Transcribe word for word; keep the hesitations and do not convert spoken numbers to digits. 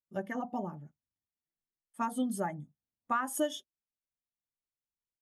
aquela palavra, faz um desenho, passas